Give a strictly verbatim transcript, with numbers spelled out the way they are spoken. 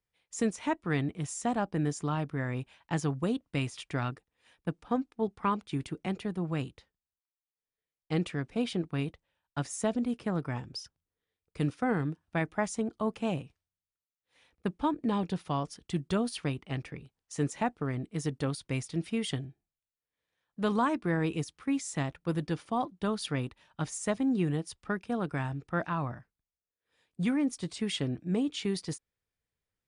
Since heparin is set up in this library as a weight-based drug, the pump will prompt you to enter the weight. Enter a patient weight of seventy kilograms. Confirm by pressing OK. The pump now defaults to dose rate entry, since heparin is a dose-based infusion. The library is preset with a default dose rate of seven units per kilogram per hour. Your institution may choose to